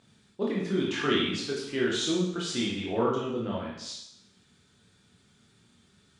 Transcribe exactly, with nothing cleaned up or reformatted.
Looking through the trees, Fitzpiers soon perceived the origin of the noise.